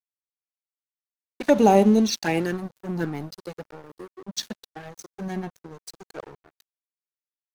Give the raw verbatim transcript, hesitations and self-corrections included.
Die verbleibenden steinernen Fundamente der Gebäude wurden schrittweise von der Natur zurückerobert.